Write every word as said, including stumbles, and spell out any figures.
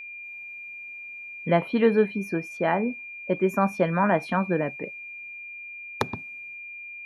La philosophie sociale est essentiellement la science de la paix.